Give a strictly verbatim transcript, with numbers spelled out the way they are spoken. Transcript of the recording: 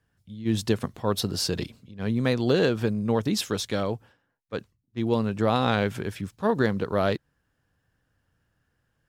use different parts of the city. You know, you may live in Northeast Frisco, but be willing to drive, if you've programmed it right,